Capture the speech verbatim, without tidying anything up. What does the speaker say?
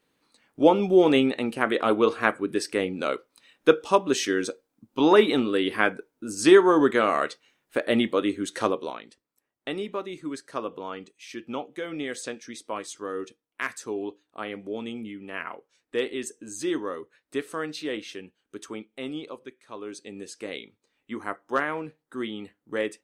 One warning and caveat I will have with this game though. The publishers blatantly had zero regard for anybody who's colorblind. Anybody who is colorblind should not go near Century Spice Road at all. I am warning you now. There is zero differentiation between any of the colors in this game. You have brown, green, red,